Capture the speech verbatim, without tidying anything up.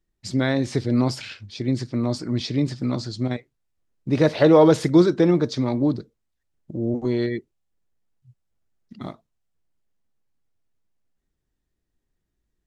اسمها ايه؟ سيف النصر، شيرين سيف النصر، مش شيرين سيف النصر، اسمها ايه؟ دي كانت حلوه، اه بس الجزء التاني ما كانتش موجوده. و آه،